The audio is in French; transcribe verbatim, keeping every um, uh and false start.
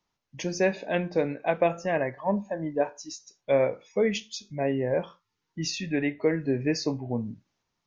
Joseph Anton appartient à la grande famille d'artistes Feuchtmayer, issue de l'école de Wessobrunn.